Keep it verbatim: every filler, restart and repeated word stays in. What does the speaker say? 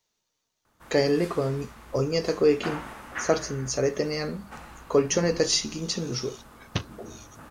Geldeko oinetakoekin sartzen zaretenean, koltxoneta zikintzen duzue.